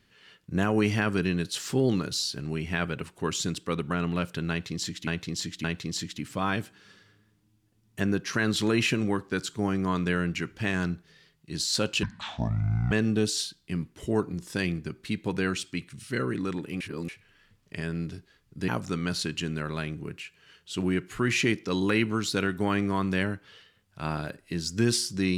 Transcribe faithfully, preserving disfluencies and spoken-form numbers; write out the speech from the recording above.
Now we have it in its fullness, and we have it, of course, since Brother Branham left in nineteen sixty, nineteen sixty, nineteen sixty-five. And the translation work that's going on there in Japan is such a tremendous, important thing. The people there speak very little English, and they have the message in their language. So we appreciate the labors that are going on there. Uh, is this the